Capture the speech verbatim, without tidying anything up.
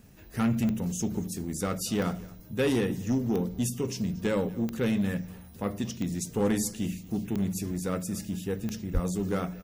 Huntington sukob civilizacija, da je jugoistočni deo Ukrajine faktički iz istorijskih, kulturnih, civilizacijskih i etničkih razloga